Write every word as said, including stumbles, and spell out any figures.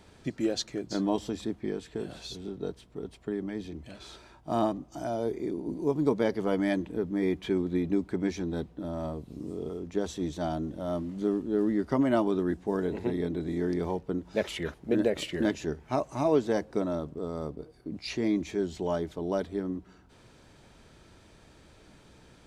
C P S kids. And mostly C P S kids. Yes. That's, that's pretty amazing. Yes. Um, uh, let me go back, if I may, to the new commission that uh, uh, Jesse's on. Um, the, the, you're coming out with a report at mm-hmm. the end of the year, you hoping? Next year, mid next year. Next year. How, how is that going to uh, change his life or let him